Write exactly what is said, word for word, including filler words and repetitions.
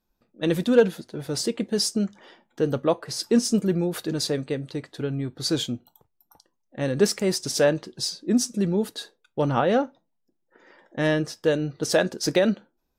And if you do that with, with a sticky piston, then the block is instantly moved in the same game tick to the new position. And in this case, the sand is instantly moved one higher, and then the sand is again